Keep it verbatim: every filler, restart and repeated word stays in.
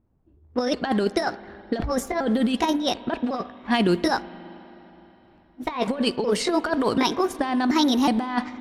Với ba đối tượng, lập hồ sơ đưa đi cai nghiện bắt buộc hai đối tượng. Giải vô địch ổ show các đội mạnh quốc gia năm hai nghìn không trăm hai mươi ba